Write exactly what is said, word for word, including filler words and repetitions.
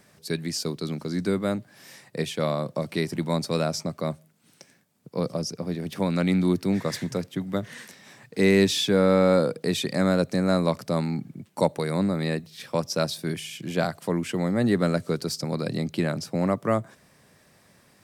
hogy visszautazunk az időben, és a, a két ribancvadásznak a, az, hogy, hogy honnan indultunk, azt mutatjuk be. És, és emellett én laktam Kapolyon, ami egy hatszáz fős zsákfalu Somogy megyében, leköltöztem oda egy ilyen kilenc hónapra.